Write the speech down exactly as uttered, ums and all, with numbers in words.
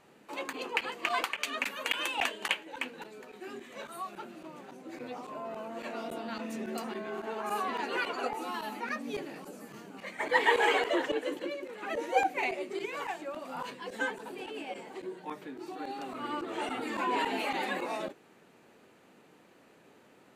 I can't see it. I feel straight on.